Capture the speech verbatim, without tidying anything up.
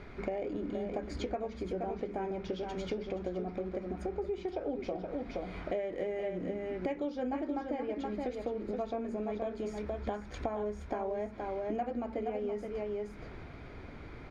I, I tak z ciekawości zadam pytanie, czy rzeczywiście uczą tego na Politechnice. Okazuje się, że uczą. uczą. Tego, że nawet materia, czyli coś, co uważamy za najbardziej tak trwałe, stałe, nawet materia jest